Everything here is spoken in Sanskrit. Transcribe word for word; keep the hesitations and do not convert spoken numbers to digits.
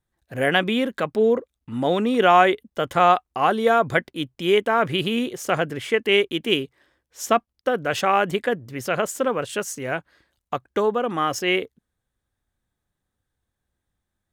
रणबीर् कपूर्, मौनी राय् तथा आलिया भट् इत्येताभिः सह दृश्यते इति सप्तदशाधिकद्विसहस्रवर्षस्य अक्टोबर् मासे